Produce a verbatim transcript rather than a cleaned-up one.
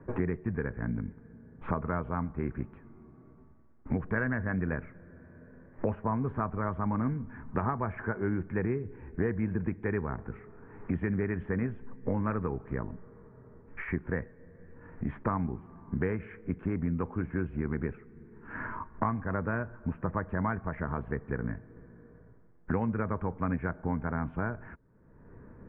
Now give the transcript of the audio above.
Gereklidir efendim. Sadrazam Tevfik. Muhterem efendiler, Osmanlı sadrazamının daha başka öğütleri ve bildirdikleri vardır. İzin verirseniz onları da okuyalım. Şifre: İstanbul beş iki bin dokuz yüz yirmi bir. Ankara'da Mustafa Kemal Paşa Hazretlerine. Londra'da toplanacak konferansa